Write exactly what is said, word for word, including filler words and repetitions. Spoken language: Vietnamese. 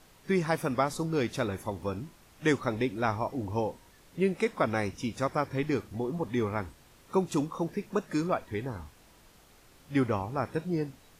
Tuy hai phần ba số người trả lời phỏng vấn đều khẳng định là họ ủng hộ, nhưng kết quả này chỉ cho ta thấy được mỗi một điều rằng công chúng không thích bất cứ loại thuế nào. Điều đó là tất nhiên,